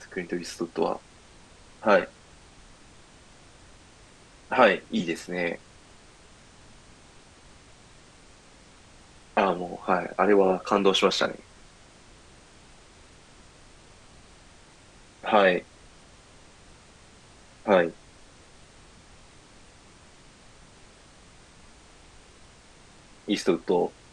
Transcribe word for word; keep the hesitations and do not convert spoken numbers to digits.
スクリーントリストとは。はい。はい、いいですね。あ、もう、はい。あれは感動しましたね。はい。はい。イーストウッド。